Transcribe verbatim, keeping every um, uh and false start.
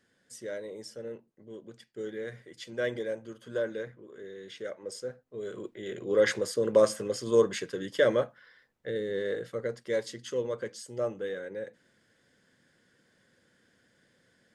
Yani insanın bu bu tip böyle içinden gelen dürtülerle u eee, şey yapması, u u eee, uğraşması, onu bastırması zor bir şey tabii ki ama, eee, fakat gerçekçi olmak açısından da yani